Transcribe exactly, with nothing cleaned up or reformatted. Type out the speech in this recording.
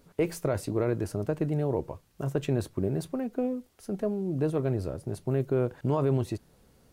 extra asigurare de sănătate din Europa. Asta ce ne spune? Ne spune că suntem dezorganizați, ne spune că nu avem un sistem